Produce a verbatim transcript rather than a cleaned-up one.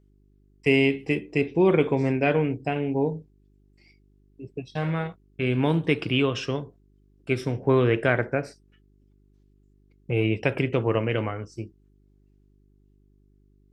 Te, te, te puedo recomendar un tango que se llama eh, Monte Criollo, que es un juego de cartas, eh, y está escrito por Homero Mansi.